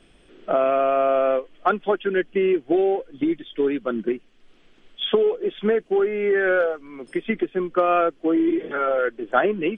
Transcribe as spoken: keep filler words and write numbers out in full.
Unfortunately uh, वो lead story बन गई। सो so, इसमें कोई uh, किसी किस्म का कोई डिजाइन uh, नहीं